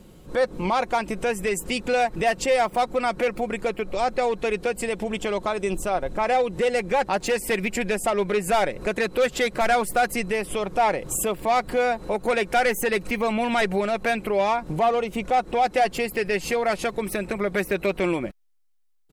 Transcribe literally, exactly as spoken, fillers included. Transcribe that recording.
pe mari cantități de sticlă, de aceea fac un apel public către toate autoritățile publice locale din țară, care au delegat acest serviciu de salubrizare, către toți cei care au stații de sortare, să facă o colectare selectivă mult mai bună pentru a valorifica toate aceste deșeuri așa cum se întâmplă peste tot în lume.